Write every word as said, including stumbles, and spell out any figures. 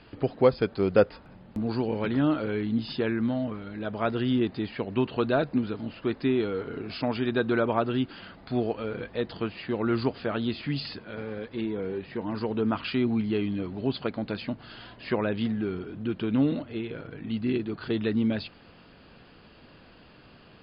Pourquoi cette date ? Bonjour Aurélien, euh, initialement euh, la braderie était sur d'autres dates, nous avons souhaité euh, changer les dates de la braderie pour euh, être sur le jour férié suisse euh, et euh, sur un jour de marché où il y a une grosse fréquentation sur la ville de, de Thonon et euh, l'idée est de créer de l'animation.